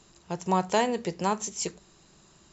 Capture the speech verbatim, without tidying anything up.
отмотай на пятнадцать секунд